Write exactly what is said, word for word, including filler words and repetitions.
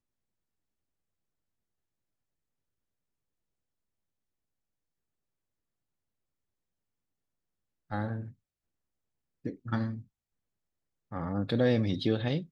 À, à, à, cái đó em thì chưa thấy.